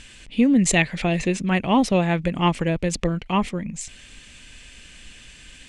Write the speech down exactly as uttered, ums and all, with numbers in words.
Human sacrifices might also have been offered up as burnt offerings.